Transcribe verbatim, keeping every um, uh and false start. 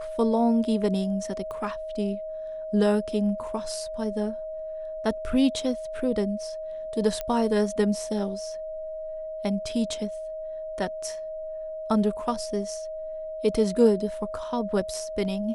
for long evenings at the crafty, lurking cross-spider that preacheth prudence to the spiders themselves, and teacheth that under crosses it is good for cobweb spinning.